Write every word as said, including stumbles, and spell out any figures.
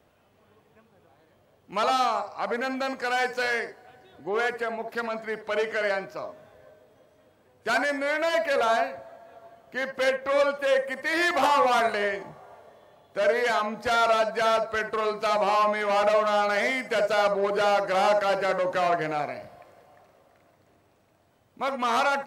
मला अभिनंदन करायचंय गोव्याचे मुख्यमंत्री पर्रिकर यांचं. त्याने निर्णय केलाय की पेट्रोलचे कितीही भाव वाढले तरी आमच्या राज्यात पेट्रोलचा भाव मी वाढवणार नाही, त्याचा बोजा ग्राहकाच्या डोक्यावर घेणार आहे. मग महाराष्ट्र